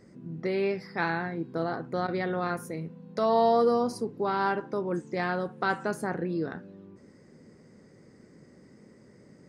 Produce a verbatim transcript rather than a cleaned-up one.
deja, y toda, todavía lo hace, todo su cuarto volteado patas arriba.